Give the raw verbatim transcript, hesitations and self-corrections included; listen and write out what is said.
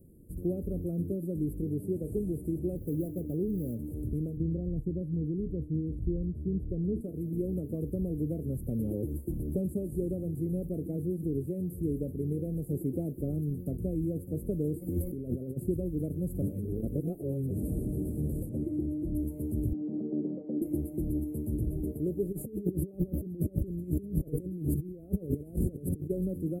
Quatre plantes de distribució de combustible que hi ha a Catalunya i mantindran les seves mobilitzacions fins que no s'arribi a un acord amb el govern espanyol. Tan sols hi haurà benzina per casos d'urgència i de primera necessitat que van pactar ahir els pescadors i la delegació del govern espanyol. L'oposició iugoslava ha convocat un míting per aquest migdia a Belgrad per estudiar una aturada